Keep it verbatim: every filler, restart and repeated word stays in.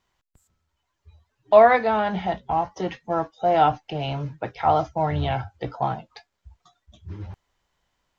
Oregon had opted for a playoff game, but California declined.